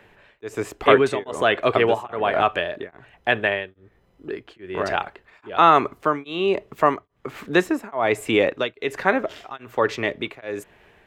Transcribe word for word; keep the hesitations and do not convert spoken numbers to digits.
This is part It was two almost like, okay, well, how do I up it? Yeah. And then cue the right. attack. Yeah. Um, for me, from this is how I see it. Like, it's kind of unfortunate because